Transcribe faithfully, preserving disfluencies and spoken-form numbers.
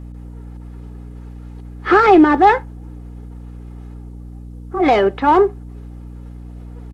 Hi, Mother. Hello, Tom.